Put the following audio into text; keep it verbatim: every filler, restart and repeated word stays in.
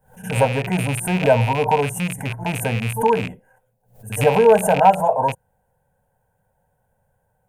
Завдяки зусиллям великоросійських писарів історії з'явилася назва